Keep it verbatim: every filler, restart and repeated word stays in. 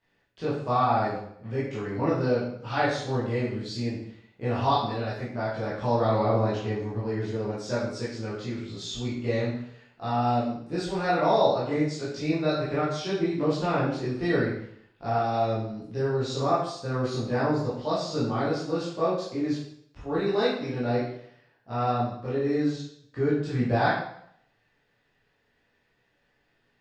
to five victory. One of the highest scoring games we've seen in a hot minute. I think back to that Colorado Avalanche game from a couple of years ago that went seven six in O T, which was a sweet game. Um, this one had it all against a team that the Canucks should beat most times, in theory. Um, there were some ups, there were some downs. The pluses and minus list, folks, it is pretty lengthy tonight, um, but it is good to be back.